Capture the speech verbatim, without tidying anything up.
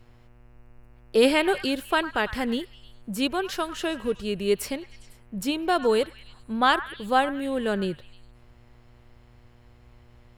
এহেন ইরফান পাঠানই জীবন সংশয় ঘটিয়ে দিয়েছেন জিম্বাবোয়ের মার্ক ভার্মিউলনের